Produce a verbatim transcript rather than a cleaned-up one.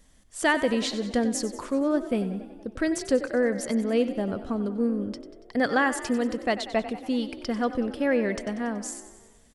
Sad that he should have done so cruel a thing, the prince took herbs and laid them upon the wound, and at last he went to fetch Bécafigue to help him carry her to the house.